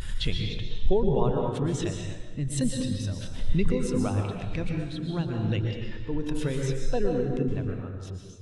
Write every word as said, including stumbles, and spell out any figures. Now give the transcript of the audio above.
Changed, poured water over his head, and sent it to himself. Nicholas arrived at the governor's rather late, but with the phrase, better late than never on his lips.